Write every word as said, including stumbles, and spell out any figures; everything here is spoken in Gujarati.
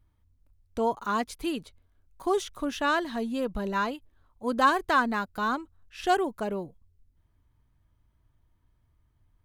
તો આજથી જ, ખુશખુશાલ હૈયે ભલાઈ, ઉદારતાનાં કામ શરૂ કરો.